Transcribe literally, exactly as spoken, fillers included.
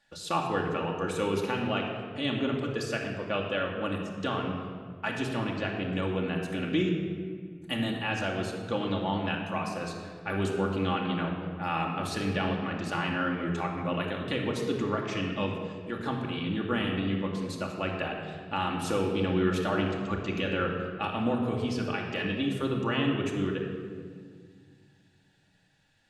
a software developer. So it was kind of like, hey, I'm going to put this second book out there when it's done. I just don't exactly know when that's going to be. And then as I was going along that process, I was working on, you know, um, I was sitting down with my designer and we were talking about like, okay, what's the direction of your company and your brand and your books and stuff like that. Um, so, you know, we were starting to put together a, a more cohesive identity for the brand, which we would